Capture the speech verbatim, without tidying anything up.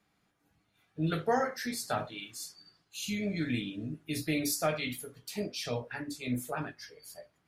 In laboratory studies, humulene is being studied for potential anti-inflammatory effects.